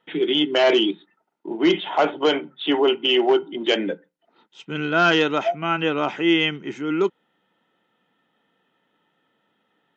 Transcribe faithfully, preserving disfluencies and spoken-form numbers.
remarries, which husband she will be with in Jannah? Bismillahir Rahmanir Rahim. If you look